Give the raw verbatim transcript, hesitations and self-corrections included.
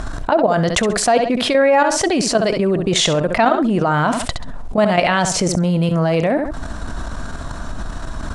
I wanted to excite your curiosity so that you would be sure to come, he laughed, when I asked his meaning later.